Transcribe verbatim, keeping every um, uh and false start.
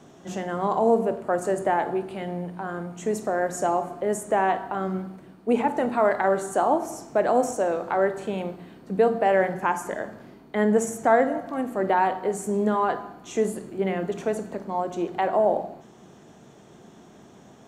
All of the process that we can um, choose for ourselves is that um, we have to empower ourselves, but also our team to build better and faster. And the starting point for that is not choose, you know, the choice of technology at all.